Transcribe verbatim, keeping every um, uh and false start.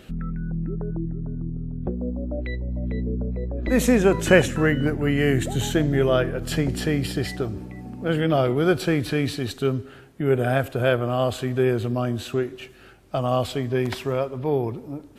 This is a test rig that we use to simulate a T T system. As you know, with a T T system, you would have to have an R C D as a main switch and R C Ds throughout the board.